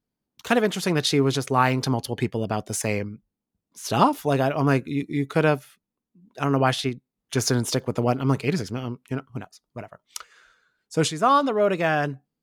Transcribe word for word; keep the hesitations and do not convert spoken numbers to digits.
kind of interesting that she was just lying to multiple people about the same stuff. Like, I, I'm like, you, you could have, I don't know why she just didn't stick with the one. I'm like, eighty-six, you know, who knows, whatever. So she's on the road again.